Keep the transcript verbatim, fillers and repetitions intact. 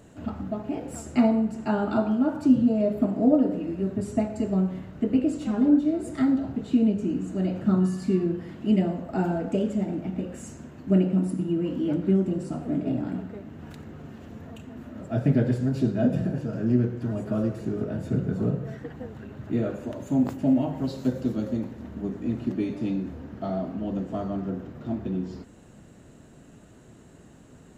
Buckets, and uh, I would love to hear from all of you your perspective on the biggest challenges and opportunities when it comes to, you know, uh, data and ethics when it comes to the U A E and building sovereign A I. I think I just mentioned that, so I leave it to my colleagues to answer it as well. Yeah, from from our perspective, I think with incubating uh, more than five hundred companies,